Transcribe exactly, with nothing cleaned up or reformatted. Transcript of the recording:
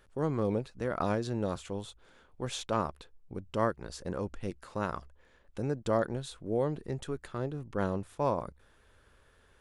For a moment their eyes and nostrils were stopped with darkness and opaque cloud. Then the darkness warmed into a kind of brown fog.